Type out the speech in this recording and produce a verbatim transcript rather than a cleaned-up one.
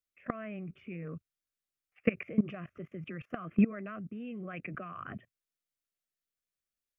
trying to fix injustices yourself. You are not being like a God.